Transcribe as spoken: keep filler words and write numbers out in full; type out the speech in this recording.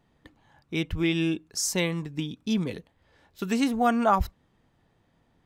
it will send the email. So this is one of